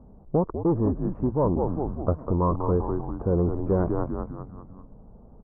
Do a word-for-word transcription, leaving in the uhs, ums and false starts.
"What is it she wants?" asked the Marquis, turning to Jack.